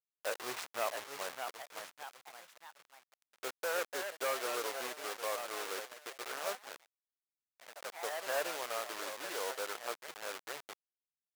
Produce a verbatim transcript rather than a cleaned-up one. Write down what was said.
At least not with myself. The therapist dug a little deeper about her relationship with her husband. So Patty went on to reveal that her husband had a drinking